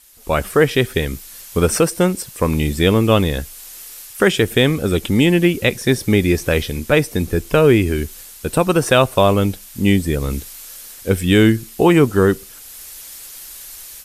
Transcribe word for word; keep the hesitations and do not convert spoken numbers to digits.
by Fresh F M with assistance from New Zealand On Air. Fresh F M is a community access media station based in Te Tauihu, the top of the South Island, New Zealand. If you or your group